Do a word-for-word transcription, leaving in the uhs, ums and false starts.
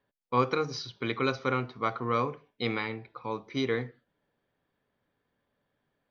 Otras de sus películas fueron "Tobacco Road" y "Man Called Peter".